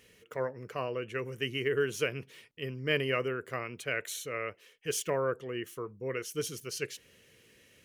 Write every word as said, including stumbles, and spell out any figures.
Carleton College over the years and in many other contexts, uh, historically for Buddhists. This is the sixth